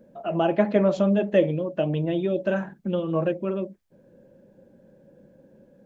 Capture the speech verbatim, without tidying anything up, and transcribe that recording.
A marcas que no son de tecno, también hay otras, no, no recuerdo